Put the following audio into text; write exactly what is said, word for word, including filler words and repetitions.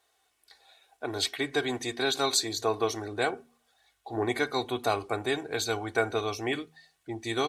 En escrit de vint-i-tres del sis del dos mil deu, comunica que el total pendent és de vuitanta-dos mil vint-i-dos